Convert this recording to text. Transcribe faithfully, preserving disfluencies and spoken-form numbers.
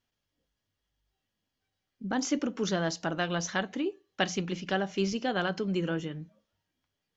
Van ser proposades per Douglas Hartree per simplificar la física de l'àtom d'hidrogen.